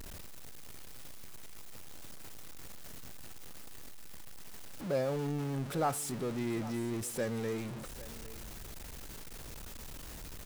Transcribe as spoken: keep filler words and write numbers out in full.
Beh, è un classico di, di Stanley.